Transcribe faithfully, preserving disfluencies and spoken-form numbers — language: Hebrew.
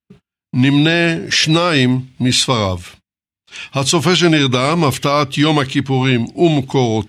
נמנה שניים מספריו. הצופה שנרדם, הפתעת יום הכיפורים ומקורותיו,